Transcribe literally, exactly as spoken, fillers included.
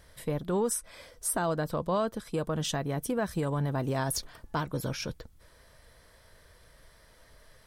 فردوس، سعادت آباد، خیابان شریعتی و خیابان ولیعصر برگزار شد.